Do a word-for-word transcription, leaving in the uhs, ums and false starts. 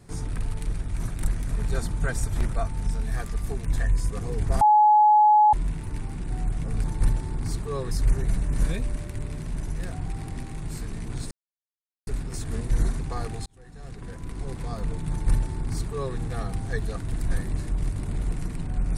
We just pressed a few buttons and it had the full text, the whole bar. Scroll the screen. Okay? Yeah. So you just look at the screen and read the Bible straight out of it. The whole Bible. Scrolling down page after page.